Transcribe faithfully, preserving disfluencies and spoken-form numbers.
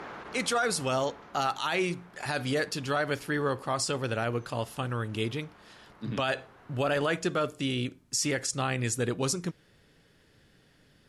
It drives well. Uh, I have yet to drive a three-row crossover that I would call fun or engaging. Mm-hmm. But what I liked about the C X nine is that it wasn't... Com-